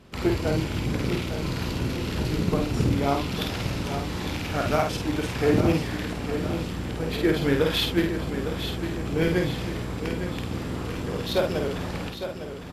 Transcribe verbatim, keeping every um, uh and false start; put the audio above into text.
That speed of penny, which gives me this speed, gives me this speed, moving, moving, sitting out, sitting out.